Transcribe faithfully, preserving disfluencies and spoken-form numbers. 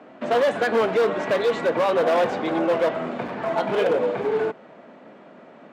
Согласен, так мы делаем бесконечно. Главное, давать себе немного отрыва.